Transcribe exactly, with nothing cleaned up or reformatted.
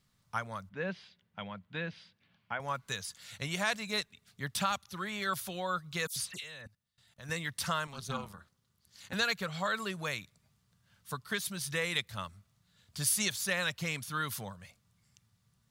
I want this, I want this, I want this. And you had to get your top three or four gifts in, and then your time was over. And then I could hardly wait for Christmas Day to come to see if Santa came through for me.